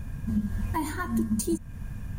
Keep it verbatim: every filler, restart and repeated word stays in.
I have to teach